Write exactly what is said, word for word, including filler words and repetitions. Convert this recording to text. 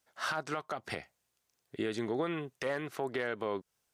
하드록 카페. 이어진 곡은 댄 포겔버그의